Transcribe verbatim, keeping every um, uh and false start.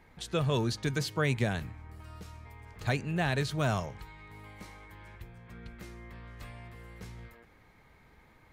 the hose to the spray gun. Tighten that as well.